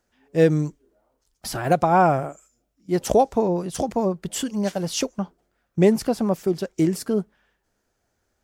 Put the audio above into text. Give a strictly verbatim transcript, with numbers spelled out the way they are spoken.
Øhm, så er der bare, jeg tror på, jeg tror på betydningen af relationer. Mennesker, som har følt sig elsket,